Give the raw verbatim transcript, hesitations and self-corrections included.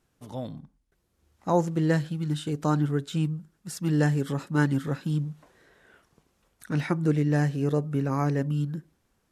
Rom. أعوذ بالله من الشيطان الرجيم بسم الله الرحمن الرحيم الحمد لله رب العالمين